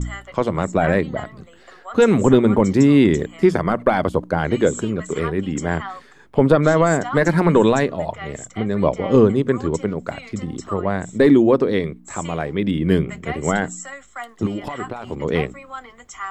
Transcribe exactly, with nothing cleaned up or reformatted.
เขาสามารถแปลได้อีกแบบเพื่อนผมคนนึงเป็นคนที่ที่สามารถแปลประสบการณ์ที่เกิดขึ้นกับตัวเองได้ดีมากผมจำได้ว่าแม้กระทั่งมันโดนไล่ออกเนี่ยมันยังบอกว่าเออนี่เป็นถือว่าเป็นโอกาสที่ดีเพราะว่าได้รู้ว่าตัวเองทำอะไรไม่ดีหนึ่งหมายถึงว่ารู้ข้อผิดพลาดของตัวเอง